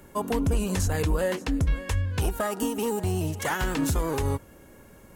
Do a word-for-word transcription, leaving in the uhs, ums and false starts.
Put me inside well. If I give you the chance, oh.